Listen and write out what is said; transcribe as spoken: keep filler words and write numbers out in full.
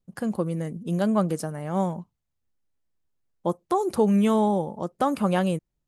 큰 고민은 인간관계잖아요. 어떤 동료, 어떤 경향이